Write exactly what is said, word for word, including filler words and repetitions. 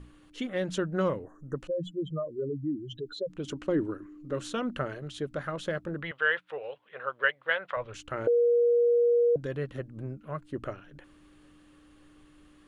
She answered no, the place was not really used except as a playroom, though sometimes, if the house happened to be very full, in her great-grandfather's time, that it had been occupied.